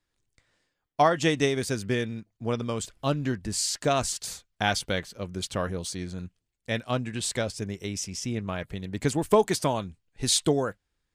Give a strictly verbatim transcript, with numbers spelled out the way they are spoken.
R J Davis has been one of the most under-discussed aspects of this Tar Heel season, and under-discussed in the A C C, in my opinion, because we're focused on historic